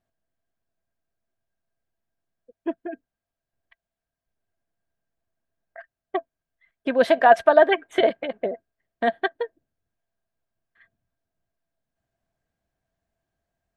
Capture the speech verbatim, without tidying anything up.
কি বসে গাছপালা দেখছে?